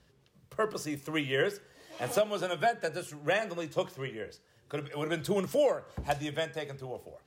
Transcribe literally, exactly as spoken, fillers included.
purposely three years, and some was an event that just randomly took three years. Could have, it would have been two and four had the event taken two or four.